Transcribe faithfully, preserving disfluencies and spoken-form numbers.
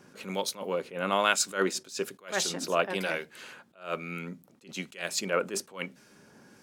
and what's not working. And I'll ask very specific questions, questions. like, okay. you know, um, did you guess, you know, at this point,